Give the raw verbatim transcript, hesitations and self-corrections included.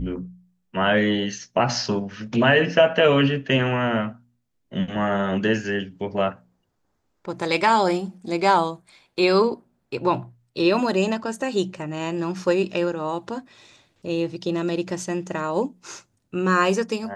Mas passou. Mas até hoje tem uma, uma- um desejo por lá. Pô, tá legal, hein? Legal. Eu, e- bom, eu morei na Costa Rica, né? Não foi a Europa, eh, eu fiquei na América Central, mas eu tenho